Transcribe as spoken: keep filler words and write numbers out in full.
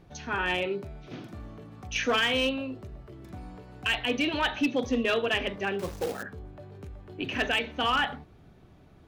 time trying. I, I didn't want people to know what I had done before, because I thought